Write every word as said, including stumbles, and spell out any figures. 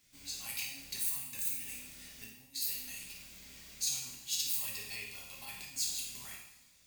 I can't define the feeling, the noise they make. So I reached to find a paper, but my pencil's bright.